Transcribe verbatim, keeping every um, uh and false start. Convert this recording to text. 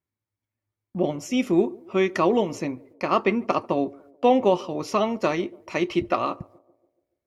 黃師傅去九龍城賈炳達道幫個後生仔睇跌打